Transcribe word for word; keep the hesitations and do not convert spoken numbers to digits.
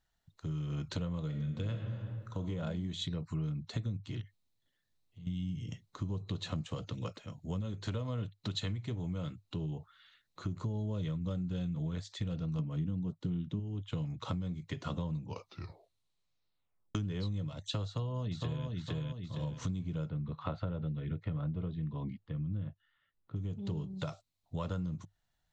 그 드라마가 있는데 거기에 아이유 씨가 부른 퇴근길 이 그것도 참 좋았던 것 같아요. 워낙에 드라마를 또 재밌게 보면 또 그거와 연관된 오에스티라든가 뭐 이런 것들도 좀 감명 깊게 다가오는 것 같아요. 그 내용에 맞춰서 이제 이제 이제 어, 분위기라든가 가사라든가 이렇게 만들어진 거기 때문에 그게 또 딱 음. 와닿는 부-